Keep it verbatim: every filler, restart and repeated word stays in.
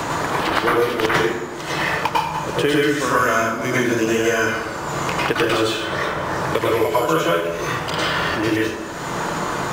Two for uh, moving the uh, it does the little popper side.